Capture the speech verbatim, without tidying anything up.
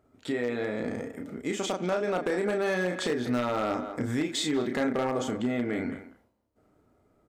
Και ίσως απ' την άλλη να περίμενε, ξέρεις, να δείξει ότι κάνει πράγματα στο gaming